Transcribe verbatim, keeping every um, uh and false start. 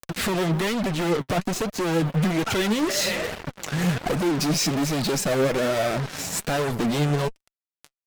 for the game? Did you practice it to do your trainings? I think just this is just our uh, style of the game, you know.